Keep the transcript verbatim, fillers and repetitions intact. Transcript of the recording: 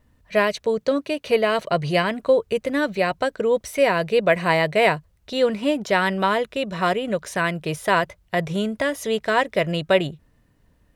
राजपूतों के खिलाफ अभियान को इतना व्यापक रूप से आगे बढ़ाया गया कि उन्हें जान माल के भारी नुकसान के साथ अधीनता स्वीकार करनी पड़ी।